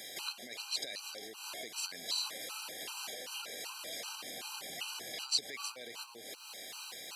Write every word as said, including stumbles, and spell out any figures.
mistake over a big friend. It's a big vertical.